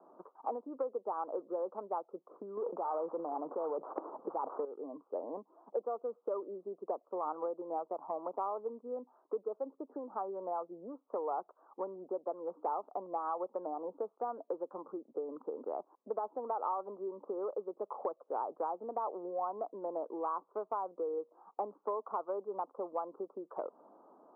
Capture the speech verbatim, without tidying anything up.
And if you break it down, it really comes out to two dollars a manicure, which is absolutely insane. It's also so easy to get salon-worthy nails at home with Olive and June. The difference between how your nails used to look when you did them yourself and now with the Mani system is a complete game changer. The best thing about Olive and June, too, is it's a quick dry. Dries in about one minute, lasts for five days, and full coverage in up to one to two coats.